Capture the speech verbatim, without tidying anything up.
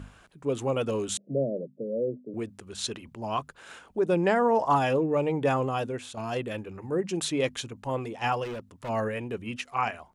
It was one of those small affairs, the width of a city block, with a narrow aisle running down either side and an emergency exit upon the alley at the far end of each aisle.